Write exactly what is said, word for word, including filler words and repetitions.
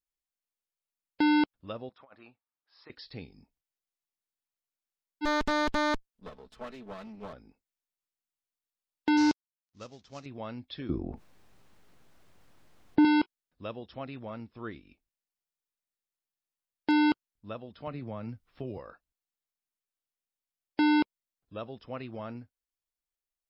Level twenty, sixteen. Level twenty-one, one. Level twenty-one, two. Level twenty-one, three. Level twenty-one, four. Level twenty-one,